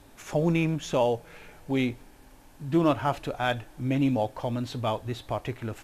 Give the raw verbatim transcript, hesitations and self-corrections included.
phoneme, so we do not have to add many more comments about this particular